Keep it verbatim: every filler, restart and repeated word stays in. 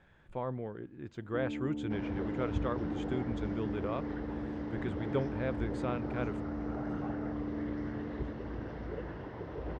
Far more, it's a grassroots initiative. We try to start with the students and build it up because we don't have the kind of